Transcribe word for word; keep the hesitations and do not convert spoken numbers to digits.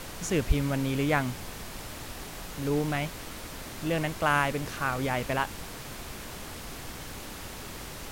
สื่อพิมพ์วันนี้หรือยังรู้ไหมเรื่องนั้นกลายเป็นข่าวใหญ่ไปละ